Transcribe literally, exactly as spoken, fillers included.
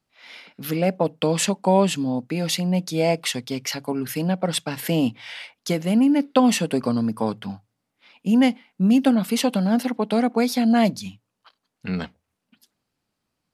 Βλέπω τόσο κόσμο ο οποίος είναι εκεί έξω και εξακολουθεί να προσπαθεί και δεν είναι τόσο το οικονομικό του. Είναι μην τον αφήσω τον άνθρωπο τώρα που έχει ανάγκη. Ναι.